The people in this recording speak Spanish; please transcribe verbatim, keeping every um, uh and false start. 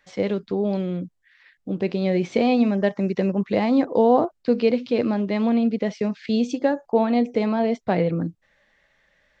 hacer o tú un, un pequeño diseño, mandarte invita a mi cumpleaños, o tú quieres que mandemos una invitación física con el tema de Spider-Man.